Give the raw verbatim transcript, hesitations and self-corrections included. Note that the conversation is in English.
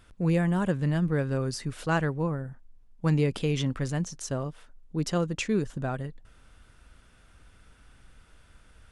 We are not of the number of those who flatter war. When the occasion presents itself, we tell the truth about it.